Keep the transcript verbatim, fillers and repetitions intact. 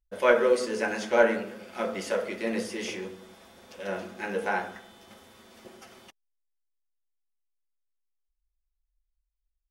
Fibrosis and scarring of the subcutaneous tissue uh, and the fat.